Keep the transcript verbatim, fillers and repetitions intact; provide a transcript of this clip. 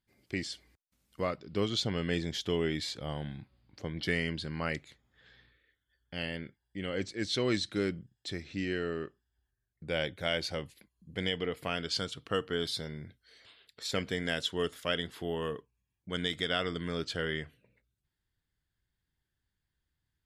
Peace. Wow, those are some amazing stories um, from James and Mike. And, you know, it's it's always good to hear that guys have been able to find a sense of purpose and something that's worth fighting for when they get out of the military.